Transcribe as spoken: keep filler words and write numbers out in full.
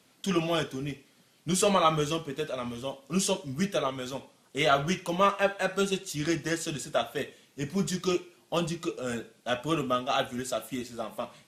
Tout le monde est étonné. Nous sommes à la maison, peut-être à la maison. Nous sommes huit à la maison. Et à huit, comment elle, elle peut se tirer d'elle de cette affaire? Et pour dire que, on dit que euh, la période de manga a violé sa fille et ses enfants.